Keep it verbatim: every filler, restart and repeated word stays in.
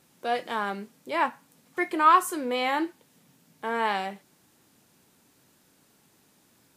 But, um, yeah. Freaking awesome, man. Uh...